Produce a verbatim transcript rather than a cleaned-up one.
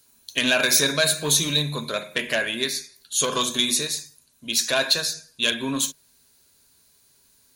En la reserva es posible encontrar pecaríes, zorros grises, vizcachas y algunos